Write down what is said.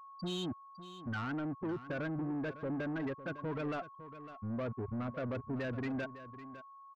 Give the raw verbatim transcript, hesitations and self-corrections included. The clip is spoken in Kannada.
ನಾನಂತೂ ಚರಂಡಿಯಿಂದ ಚೆಂಡನ್ನ ಎತ್ತಕ್ ಹೋಗಲ್ಲ, ತುಂಬಾ ದುರ್ನಾತ ಬರ್ತಿದೆ ಅದ್ರಿಂದ.